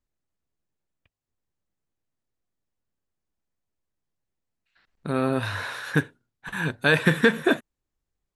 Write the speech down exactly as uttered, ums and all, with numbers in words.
آه.